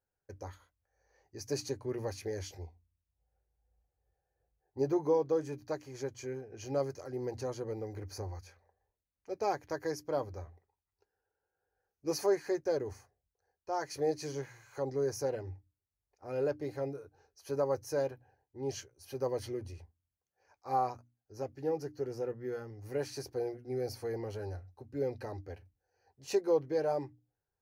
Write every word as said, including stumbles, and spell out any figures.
Jesteście kurwa śmieszni. Niedługo dojdzie do takich rzeczy, że nawet alimenciarze będą grypsować. No tak, taka jest prawda. Do swoich hejterów. Tak, śmiejecie, że handluję serem. Ale lepiej sprzedawać ser niż sprzedawać ludzi. A za pieniądze, które zarobiłem, wreszcie spełniłem swoje marzenia. Kupiłem kamper. Dzisiaj go odbieram